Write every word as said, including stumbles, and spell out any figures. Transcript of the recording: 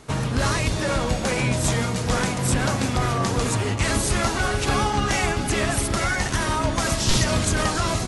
Light the way to bright tomorrows. Answer our call in desperate hours. Shelter